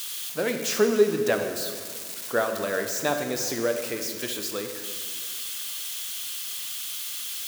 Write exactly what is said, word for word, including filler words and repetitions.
Very truly the devil's, growled Larry, snapping his cigarette case viciously.